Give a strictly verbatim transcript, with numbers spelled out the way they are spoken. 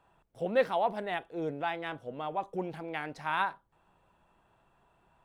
ผมได้ข่าวว่าแผนกอื่นรายงานผมมาว่าคุณทำงานช้า